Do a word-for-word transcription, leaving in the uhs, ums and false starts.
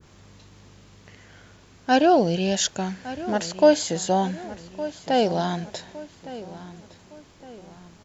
орел и решка морской сезон таиланд